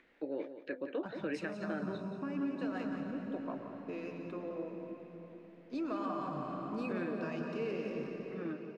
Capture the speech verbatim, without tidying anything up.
ここってこと？ソリシャスさんの入るんじゃないの？もっとかも。えっと今に号抱いて、うんうん